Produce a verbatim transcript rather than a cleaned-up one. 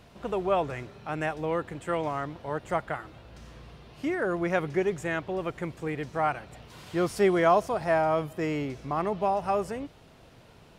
Look at the welding on that lower control arm or truck arm. Here we have a good example of a completed product. You'll see we also have the monoball housing,